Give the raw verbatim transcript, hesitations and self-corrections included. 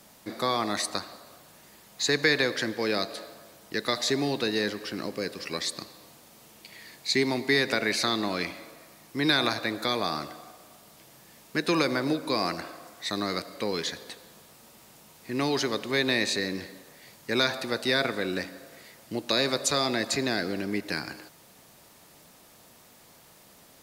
Kaanasta, Sebedeuksen pojat ja kaksi muuta Jeesuksen opetuslasta. Simon Pietari sanoi, minä lähden kalaan. Me tulemme mukaan, sanoivat toiset. He nousivat veneeseen ja lähtivät järvelle, mutta eivät saaneet sinä yönä mitään.